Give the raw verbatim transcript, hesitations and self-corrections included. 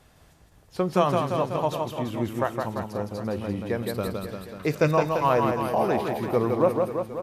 Sometimes it's not possible to use a refractometer to measure your gemstones. If they're not highly polished, if you've got a rough